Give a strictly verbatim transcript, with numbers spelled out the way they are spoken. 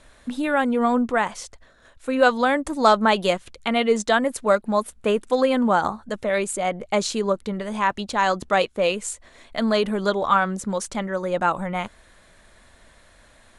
here on your own breast. For you have learned to love my gift, and it has done its work most faithfully and well, the fairy said, as she looked into the happy child's bright face, and laid her little arms most tenderly about her neck.